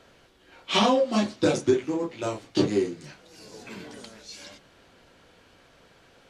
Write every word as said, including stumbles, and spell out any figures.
How much does the Lord love Kenya?